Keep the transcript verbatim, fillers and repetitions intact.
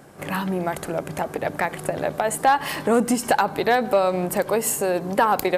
რა მიმართულებით აპირებ გაგრძელებას და როდის აპირებ ცეკვის დააპირებ